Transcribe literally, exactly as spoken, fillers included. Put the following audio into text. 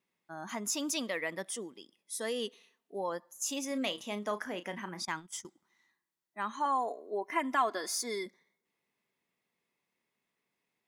呃很亲近的人的助理，所以我其实每天都可以跟他们相处。然后我看到的是